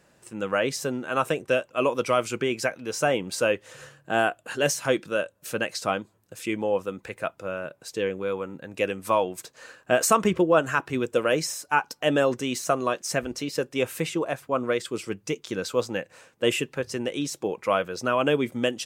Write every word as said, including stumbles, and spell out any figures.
in the race, and, and I think that a lot of the drivers will be exactly the same. So uh, let's hope that for next time, a few more of them pick up a steering wheel and, and get involved. Uh, some people weren't happy with the race. At M L D Sunlight seventy said the official F one race was ridiculous, wasn't it? They should put in the eSport drivers. Now, I know we've mentioned